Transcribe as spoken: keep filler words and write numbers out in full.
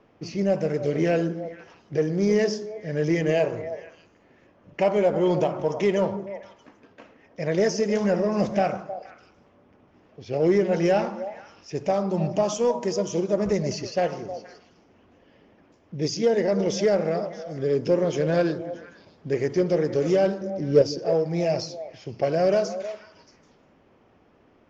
oficina territorial del M I D E S en el I N R. Cape la pregunta, ¿por qué no? En realidad sería un error no estar. O sea, hoy en realidad se está dando un paso que es absolutamente necesario. Decía Alejandro Sierra, el director nacional de gestión territorial, y hago mías sus palabras,